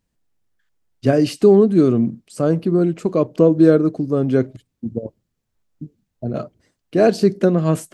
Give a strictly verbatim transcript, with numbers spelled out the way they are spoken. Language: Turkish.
Ya işte onu diyorum. Sanki böyle çok aptal bir yerde kullanacakmış gibi. Hani gerçekten hast